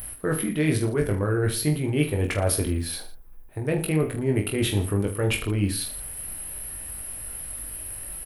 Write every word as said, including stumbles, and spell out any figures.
For a few days the Witham murder seemed unique in atrocities, and then came a communication from the French police.